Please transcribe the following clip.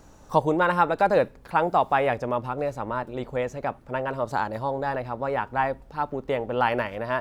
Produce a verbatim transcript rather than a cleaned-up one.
ขอบคุณมากนะครับแล้วก็ถ้าเกิดครั้งต่อไปอยากจะมาพักเนี่ยสามารถรีเควสให้กับพนักงานทำความสะอาดในห้องได้นะครับว่าอยากได้ผ้าปูเตียงเป็นลายไหนนะฮะ